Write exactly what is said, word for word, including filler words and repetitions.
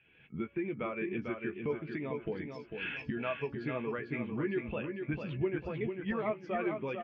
The thing about it is if you're focusing on points, you're not focusing on the right things. When you're playing, this is when you're playing. If you're outside of like